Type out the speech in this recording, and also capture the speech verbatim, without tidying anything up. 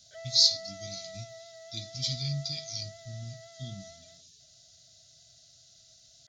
mix di brani del precedente album omonimo.